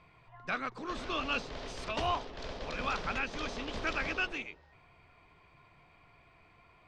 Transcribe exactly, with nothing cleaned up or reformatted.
だが殺すのはなし。そう、俺は話をしに来ただけだぜ。